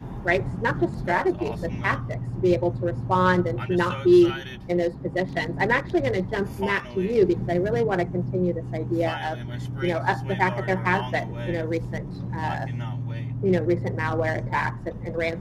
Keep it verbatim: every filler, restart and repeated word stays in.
right? Not just strategies, awesome. but tactics to be able to respond and I'm to not so be excited. in those positions. I'm actually going to jump, Matt, to you because I really want to continue this idea Finally, of, you know, uh, the fact that there has been, the you know, recent, uh, you know, recent malware attacks and, and ransomware.